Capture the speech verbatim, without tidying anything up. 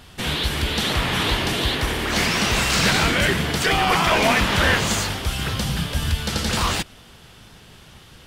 Damn it! Go like this!